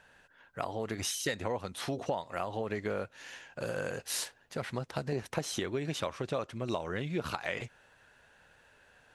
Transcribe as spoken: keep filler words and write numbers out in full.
然后这个线条很粗犷，然后这个，呃，叫什么？他那他写过一个小说叫什么《老人与海》，